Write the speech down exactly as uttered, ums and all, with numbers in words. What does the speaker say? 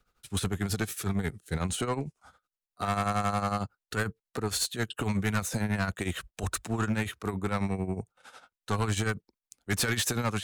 způsob, jakým se ty filmy financujou. A to je prostě kombinace nějakých podpůrných programů, toho, že vy celý, když chcete natočit